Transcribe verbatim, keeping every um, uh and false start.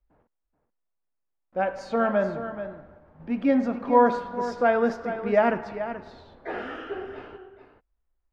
That sermon, sermon begins, of course, with the stylistic Beatitudes.